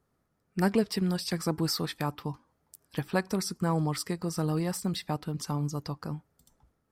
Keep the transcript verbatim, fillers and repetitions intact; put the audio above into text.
Nagle w ciemnościach zabłysło światło. Reflektor sygnału morskiego zalał jasnym światłem całą zatokę.